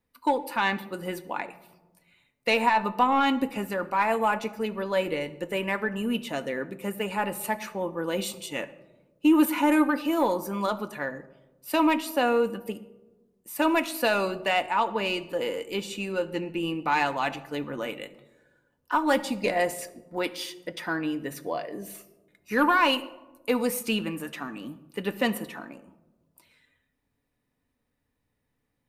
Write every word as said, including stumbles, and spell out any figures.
difficult times with his wife. They have a bond because they're biologically related, but they never knew each other because they had a sexual relationship. He was head over heels in love with her, so much so that the so much so that outweighed the issue of them being biologically related. I'll let you guess which attorney this was. You're right, it was Stephen's attorney, the defense attorney.